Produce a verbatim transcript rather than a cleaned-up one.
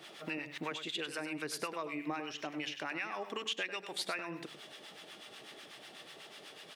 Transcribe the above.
właściciel zainwestował i ma już tam mieszkania, a oprócz tego powstają